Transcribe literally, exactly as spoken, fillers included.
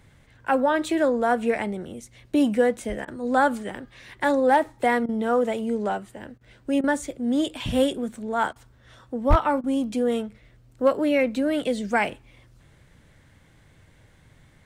I want you to love your enemies, be good to them, love them, and let them know that you love them. We must meet hate with love. What are we doing? What we are doing is right.